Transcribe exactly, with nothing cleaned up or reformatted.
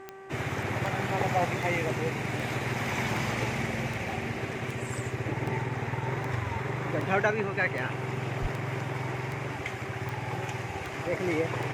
गड्ढा उड्ढा भी होगा क्या? देख लिए।